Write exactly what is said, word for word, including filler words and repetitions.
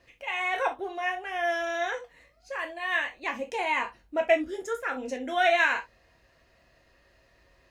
แกขอบคุณมากนะฉันน่ะอยากให้แกมาเป็นเพื่อนเจ้าสาวของฉันด้วยอ่ะ